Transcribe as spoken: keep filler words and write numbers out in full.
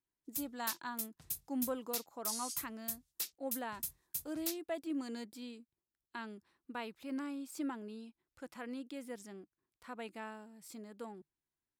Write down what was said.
जेब्ला आं कुम्भलगढ़ खरंआव थाङो अब्ला ओरैबादि मोनो दि आं बायफ्लेनाय सिमांनि फोथारनि गेजेरजों थाबायगासिनो दं।